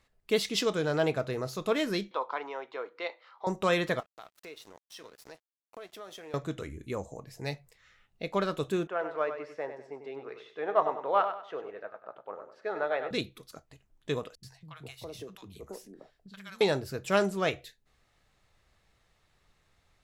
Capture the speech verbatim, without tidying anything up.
形式主語というのは何かと言いますと、とりあえず一頭仮に置いておいて、本当は入れたかった不定詞の主語ですね。これ一番後ろに置くという用法ですね。これだと to translate this sentence into English というのが本当は主語に入れたかったところなんですけど、長いので一頭使っているということですね。これは形式主語と言います。それから次なんですが、translate。